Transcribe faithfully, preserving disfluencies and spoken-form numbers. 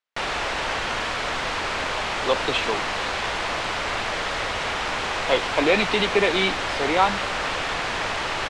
ضبط الشغل. طيب خلينا نبتدي كده ايه سريعا